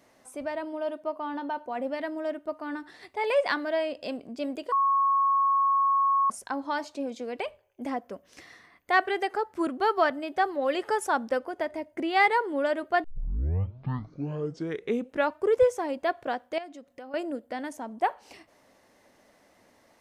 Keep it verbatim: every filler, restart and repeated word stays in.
आसबार मूल रूप कौन बा पढ़िबार मूल रूप कौन ताले आमर जेमती का आ हस्ट होउछु गोटे धातु। तापर देख पूर्व वर्णित मौलिक शब्द को तथा क्रियार मूल रूप प्रकृति सहित प्रत्यय युक्त होई नूतन शब्द